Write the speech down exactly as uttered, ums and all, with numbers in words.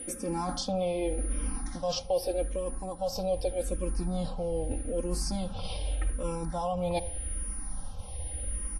isti način i baš poslednja, poslednja utakmica protiv njih u, u Rusiji dalo mi ne...